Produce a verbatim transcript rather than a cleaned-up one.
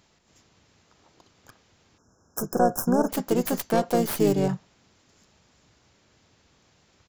тетрадь смерти тридцать пятая серия